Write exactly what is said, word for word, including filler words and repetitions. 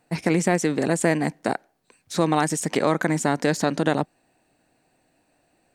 Ehkä lisäisin vielä sen, että suomalaisissakin organisaatioissa on todella